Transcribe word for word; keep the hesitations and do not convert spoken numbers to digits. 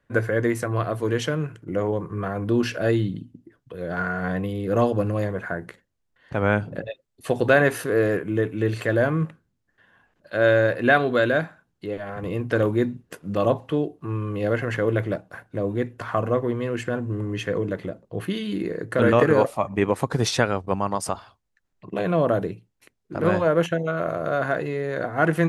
الدافعية دي بيسموها افوليشن، اللي هو ما عندوش اي يعني رغبة ان هو يعمل حاجة. تمام. فقدان ف- ل- للكلام. آه، لا مبالاة. يعني انت لو جيت ضربته مم، يا باشا مش هيقول لك لا، لو جيت تحركه يمين وشمال مش هيقول لك لا، وفي اللي هو بيبقى كرايتيريا. ف... بيبقى فاقد الشغف بمعنى صح. الله ينور عليك. اللي هو تمام. يا باشا، هي- عارف